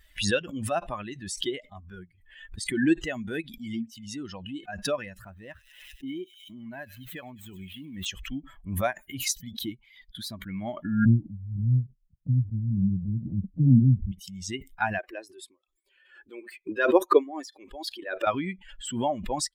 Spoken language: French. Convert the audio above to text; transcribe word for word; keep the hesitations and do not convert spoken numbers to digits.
épisode, on va parler de ce qu'est un bug. Parce que le terme bug, il est utilisé aujourd'hui à tort et à travers, et on a différentes origines, mais surtout, on va expliquer tout simplement le utilisé à la place de ce mot. Donc, d'abord, comment est-ce qu'on pense qu'il est apparu ? Souvent, on pense